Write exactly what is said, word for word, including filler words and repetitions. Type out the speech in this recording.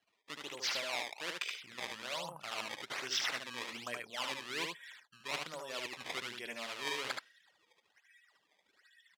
think it'll sell out quick, you never know. Um, if this is something that you might want to do, definitely I would consider getting on a roller.